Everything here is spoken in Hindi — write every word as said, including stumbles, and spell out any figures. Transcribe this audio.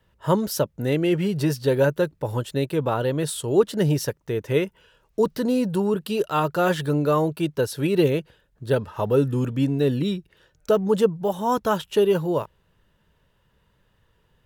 हम सपने में भी जिस जगह तक पहुँचने के बारे में सोच नहीं सकते थे, उतनी दूर की आकाशगंगाओं की तस्वीरें जब हबल दूरबीन ने लीं तब मुझे बहुत आश्चर्य हुआ।